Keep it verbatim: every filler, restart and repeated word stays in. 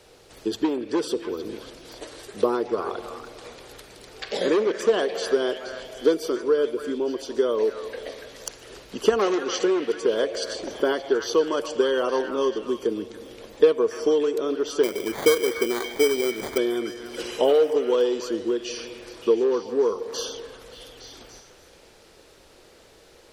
is being disciplined by God. And in the text that Vincent read a few moments ago, you cannot understand the text. In fact, there's so much there, I don't know that we can ever fully understand it. We certainly cannot fully understand all the ways in which the Lord works.